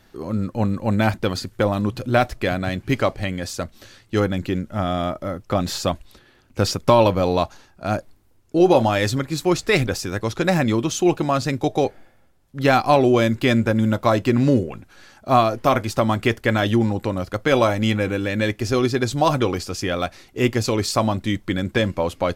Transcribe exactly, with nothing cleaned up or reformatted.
on, on, on nähtävästi pelannut lätkää näin pick-up-hengessä joidenkin ää, kanssa tässä talvella. Ää, Obama esimerkiksi voisi tehdä sitä, koska nehän joutuisi sulkemaan sen koko jääalueen, kentän ynnä kaiken muun. Uh, tarkistamaan, ketkä nämä junnut on, jotka pelaa ja niin edelleen. Eli se olisi edes mahdollista siellä, eikä se olisi samantyyppinen tempaus,